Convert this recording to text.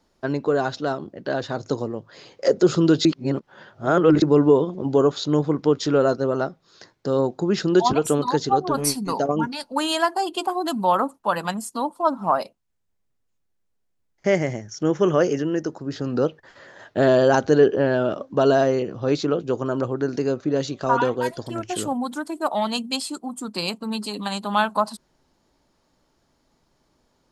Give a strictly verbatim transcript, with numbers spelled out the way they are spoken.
Journey করে আসলাম, এটা সার্থক হলো। এত সুন্দর ছিল হ্যাঁ ললি বলবো, বরফ স্নোফল পড়ছিল রাতের বেলা, তো খুবই সুন্দর ছিল, অনেক চমৎকার ছিল। স্নোফল তুমি হচ্ছিল, তাওয়াং, মানে ওই এলাকায় কি তাহলে বরফ পড়ে, মানে স্নোফল হয়? হ্যাঁ হ্যাঁ হ্যাঁ স্নোফল হয়, এই জন্যই তো খুবই সুন্দর। আহ, রাতের আহ, বেলায় হয়েছিল যখন আমরা হোটেল থেকে ফিরে আসি খাওয়া তার দাওয়া করে, মানে কি তখন ওটা হচ্ছিল। সমুদ্র থেকে অনেক বেশি উঁচুতে? তুমি যে মানে তোমার কথা